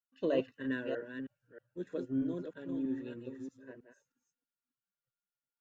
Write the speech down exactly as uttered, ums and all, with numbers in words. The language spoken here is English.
like another run, which was not unusual in his past.